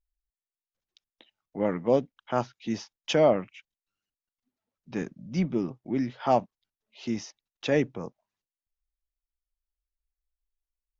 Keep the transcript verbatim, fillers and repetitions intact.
Where God hath his church, the devil will have his chapel.